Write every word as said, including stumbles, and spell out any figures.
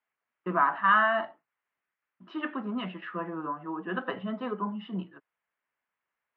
对吧？它其实不仅仅是车这个东西，我觉得本身这个东西是你的，